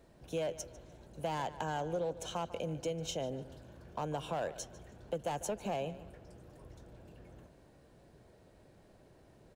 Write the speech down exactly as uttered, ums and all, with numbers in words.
get that uh, little top indentation on the heart, but that's okay.